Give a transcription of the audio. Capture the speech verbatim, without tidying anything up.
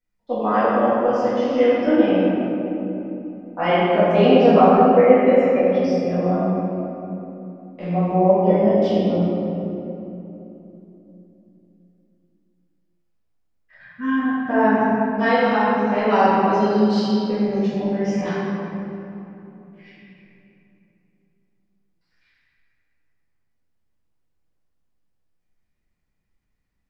Tomar, eu coloco bastante gelo também. Aí ele fica bem gelado, ele derreter as quentes, assim, é uma, é uma boa alternativa. Ah, tá. Vai lá, vai lá. Depois a gente termina de conversar.